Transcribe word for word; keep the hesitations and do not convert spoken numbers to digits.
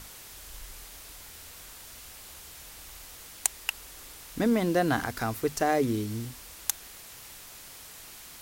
Memenda na akamfo taa yɛ yi.